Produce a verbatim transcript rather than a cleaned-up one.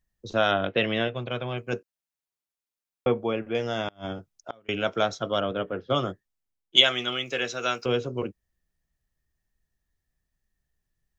O sea, termina el contrato con el pretor, pues vuelven a abrir la plaza para otra persona. Y a mí no me interesa tanto eso porque